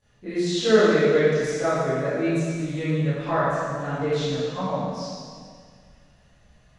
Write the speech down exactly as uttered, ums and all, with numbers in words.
It is surely a great discovery that leads to the union of hearts and the foundation of homes.